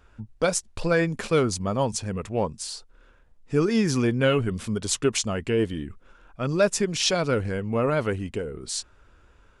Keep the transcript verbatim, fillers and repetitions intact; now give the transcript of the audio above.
Best plainclothesman onto him at once. He'll easily know him from the description I gave you, and let him shadow him wherever he goes.